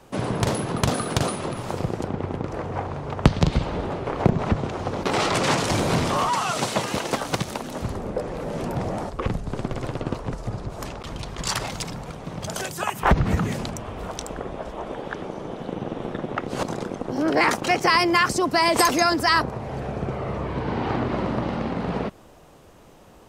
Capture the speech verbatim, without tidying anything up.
Werft bitte einen Nachschubbehälter für uns ab!